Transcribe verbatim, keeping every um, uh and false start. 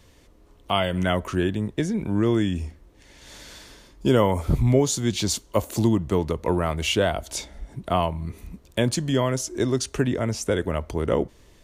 I am now creating isn't really, you know, most of it's just a fluid buildup around the shaft. Um, and to be honest, it looks pretty unaesthetic when I pull it out.